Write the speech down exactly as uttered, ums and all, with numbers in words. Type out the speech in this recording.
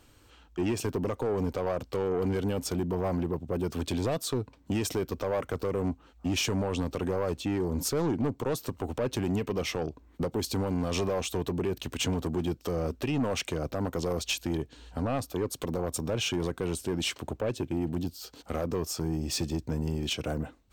Если это бракованный товар, то он вернется либо вам, либо попадет в утилизацию. Если это товар, которым еще можно торговать, и он целый, ну, просто покупателю не подошел. Допустим, он ожидал, что у табуретки почему-то будет э, три ножки, а там оказалось четыре. Она остается продаваться дальше, ее закажет следующий покупатель и будет радоваться и сидеть на ней вечерами.